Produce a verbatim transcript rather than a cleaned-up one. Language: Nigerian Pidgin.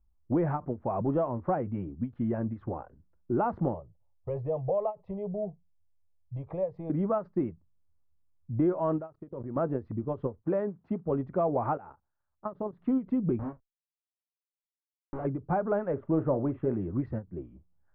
wey happen for Abuja on Friday, Wike yarn this one. Last month, President Bola Tinubu declared say Rivers State dey under state of emergency because of plenty political wahala and some security gbege, like the pipeline explosion wey shele recently.